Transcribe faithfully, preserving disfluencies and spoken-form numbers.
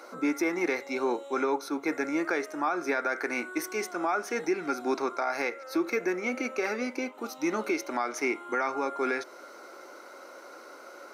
बेचैनी रहती हो वो लोग सूखे धनिया का इस्तेमाल ज्यादा करें। इसके इस्तेमाल से दिल मजबूत होता है। सूखे धनिया के कहवे के कुछ दिनों के इस्तेमाल से बढ़ा हुआ कोलेस्ट्रॉल